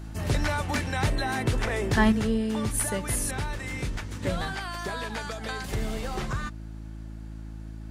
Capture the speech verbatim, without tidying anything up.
ninety-six.